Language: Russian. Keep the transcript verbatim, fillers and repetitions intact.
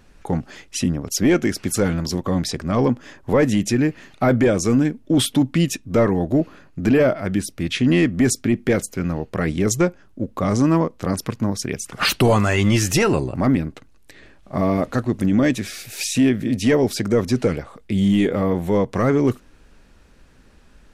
синего цвета и специальным звуковым сигналом, водители обязаны уступить дорогу для обеспечения беспрепятственного проезда указанного транспортного средства. Что она и не сделала. Момент. Как вы понимаете, все, дьявол всегда в деталях. И в правилах